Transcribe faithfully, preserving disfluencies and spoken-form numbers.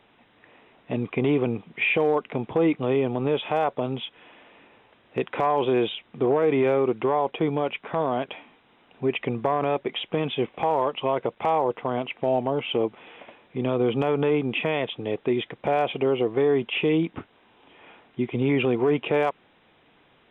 and can even short completely, and when this happens, it causes the radio to draw too much current, which can burn up expensive parts like a power transformer. So, you know, there's no need in chancing it. These capacitors are very cheap. You can usually recap